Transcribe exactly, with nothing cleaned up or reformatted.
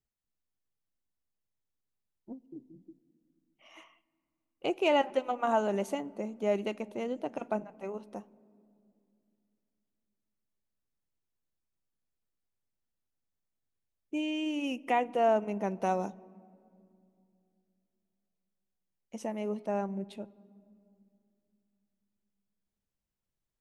Es que eran temas más adolescentes, ya ahorita que estoy adulta capaz no te gusta. Sí, Carta me encantaba, esa me gustaba mucho.